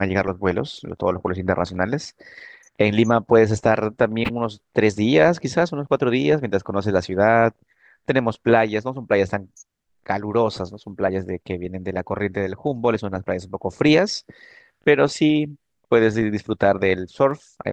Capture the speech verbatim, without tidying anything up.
a llegar los vuelos, todos los vuelos internacionales. En Lima puedes estar también unos tres días, quizás unos cuatro días, mientras conoces la ciudad. Tenemos playas, no son playas tan calurosas, no son playas de que vienen de la corriente del Humboldt, son unas playas un poco frías, pero sí puedes di- disfrutar del surf. Hay